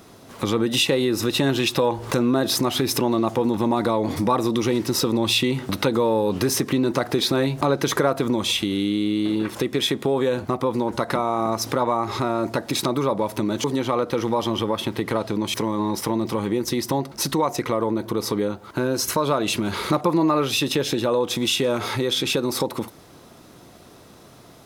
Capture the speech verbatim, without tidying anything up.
Żeby dzisiaj zwyciężyć, to ten mecz z naszej strony na pewno wymagał bardzo dużej intensywności, do tego dyscypliny taktycznej, ale też kreatywności. I w tej pierwszej połowie na pewno taka sprawa e, taktyczna duża była w tym meczu również, ale też uważam, że właśnie tej kreatywności na stronę trochę więcej i stąd sytuacje klarowne, które sobie e, stwarzaliśmy. Na pewno należy się cieszyć, ale oczywiście jeszcze siedem schodków.